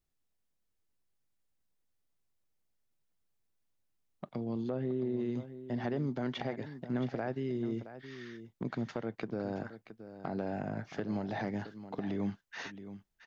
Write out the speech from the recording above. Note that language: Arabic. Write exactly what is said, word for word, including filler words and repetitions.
والله، يعني حاليا ما بعملش حاجة، إنما في العادي ممكن أتفرج كده على فيلم ولا حاجة كل يوم.